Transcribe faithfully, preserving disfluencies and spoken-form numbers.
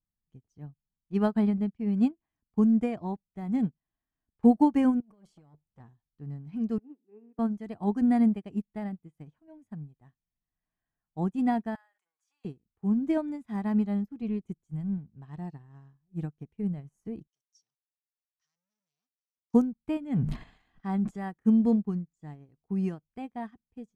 겠죠. 이와 관련된 표현인 본데 없다는 보고 배운 것이 없다 또는 행동이 예의 범절에 어긋나는 데가 있다는 뜻의 형용사입니다. 어디 나가든지 본데 없는 사람이라는 소리를 듣지는 말아라 이렇게 표현할 수 있겠죠. 본때는 한자 근본 본자에 고이어 때가 합해진